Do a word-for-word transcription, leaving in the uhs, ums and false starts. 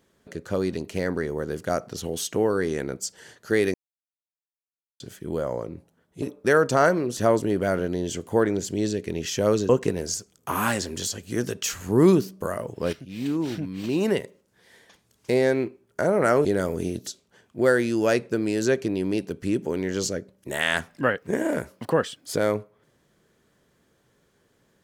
like a Coed in Cambria, where they've got this whole story and it's creating, if you will. And he, there are times he tells me about it and he's recording this music and he shows it. Look in his eyes, I'm just like, you're the truth, bro. Like, you mean it. And I don't know, you know, he's where you like the music and you meet the people and you're just like, nah. Right. Yeah. Of course. So